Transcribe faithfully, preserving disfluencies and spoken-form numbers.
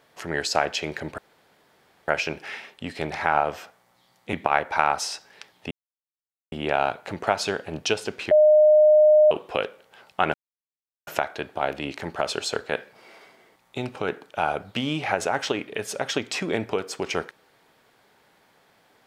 from your sidechain compression, you can have a bypass the, the uh, compressor and just a pure output unaffected by the compressor circuit. Input uh, B has actually, it's actually two inputs which are